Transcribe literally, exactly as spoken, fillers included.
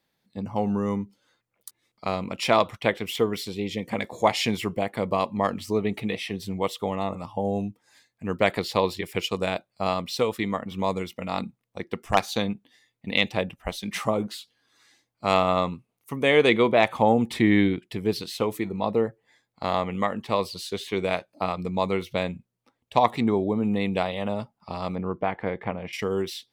in homeroom. Um, a child protective services agent kind of questions Rebecca about Martin's living conditions and what's going on in the home. And Rebecca tells the official that um, Sophie, Martin's mother, has been on like depressant and antidepressant drugs. Um, from there, they go back home to to visit Sophie, the mother. Um, and Martin tells the sister that um, the mother's been talking to a woman named Diana. Um, and Rebecca kind of assures